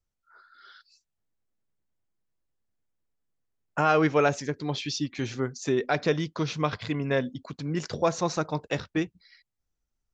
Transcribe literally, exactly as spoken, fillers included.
Ah oui, voilà, c'est exactement celui-ci que je veux. C'est Akali Cauchemar Criminel. Il coûte mille trois cent cinquante R P.